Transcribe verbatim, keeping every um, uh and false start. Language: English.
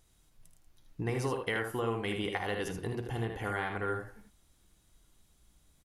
Nasal airflow may be added as an independent parameter.